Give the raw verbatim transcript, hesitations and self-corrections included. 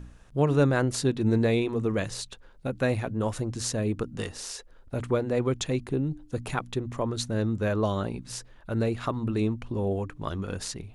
One of them answered in the name of the rest that they had nothing to say but this, that when they were taken, the captain promised them their lives, and they humbly implored my mercy.